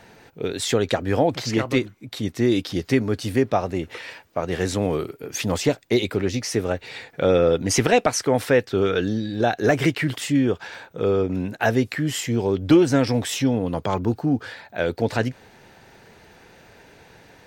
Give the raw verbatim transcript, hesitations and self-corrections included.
euh, sur les carburants qui étaient, qui, étaient, qui étaient motivés par des, par des raisons euh, financières et écologiques, c'est vrai. Euh, mais c'est vrai parce qu'en fait, euh, la, l'agriculture euh, a vécu sur deux injonctions, on en parle beaucoup, euh, contradictoires.